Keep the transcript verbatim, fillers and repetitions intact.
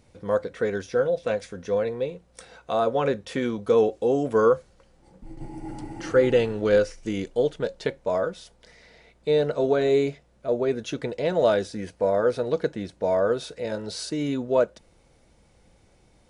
Market Traders Journal. Thanks for joining me. Uh, I wanted to go over trading with the ultimate tick bars in a way a way that you can analyze these bars and look at these bars and see what